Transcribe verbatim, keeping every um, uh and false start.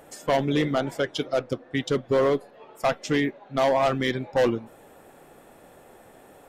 Formerly manufactured at the Peterborough factory, now are made in Poland.